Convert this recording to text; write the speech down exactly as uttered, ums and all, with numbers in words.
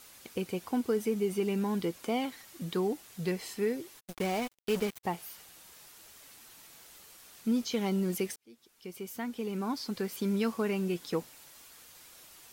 était composé des éléments de terre, d'eau, de feu, d'air et d'espace. Nichiren nous explique que ces cinq éléments sont aussi Myoho Renge Kyo.